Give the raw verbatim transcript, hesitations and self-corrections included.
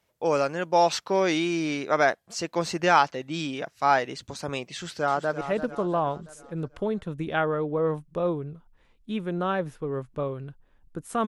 Ora, nel bosco, i... vabbè, se considerate di fare dei spostamenti su strada... The head of the lance and the point of the arrow were of bone. Even knives were of bone, but some